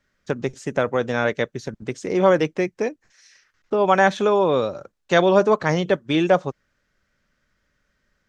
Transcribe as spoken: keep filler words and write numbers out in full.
episode দেখছি, তারপরে দিন আরেক এপিসোড দেখছি, এইভাবে দেখতে দেখতে তো মানে আসলে ও কেবল হয়তো বা কাহিনীটা বিল্ড আপ